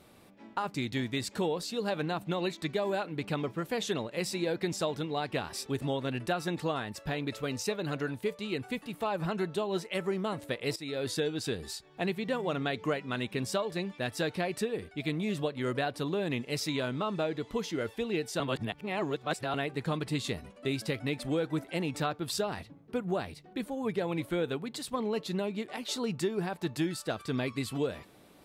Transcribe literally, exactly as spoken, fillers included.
After you do this course, you'll have enough knowledge to go out and become a professional S E O consultant like us, with more than a dozen clients paying between seven hundred fifty dollars and five thousand five hundred dollars every month for S E O services. And if you don't want to make great money consulting, that's okay too. You can use what you're about to learn in S E O Mumbo to push your affiliate summit and dominate the competition. These techniques work with any type of site. But wait, before we go any further, we just want to let you know you actually do have to do stuff to make this work.